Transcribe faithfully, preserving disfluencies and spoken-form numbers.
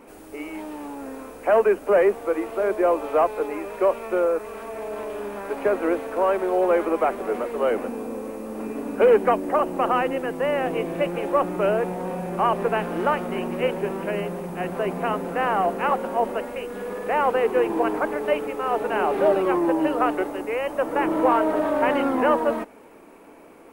He's held his place, but he slowed the others up, and he's got uh, the Cesaris climbing all over the back of him at the moment. Who's got Prost behind him, and there is Nicky Rosberg after that lightning engine change as they come now out of the heat. Now they're doing one hundred eighty miles an hour, building up to two hundred at the end of that one, and it's Nelson.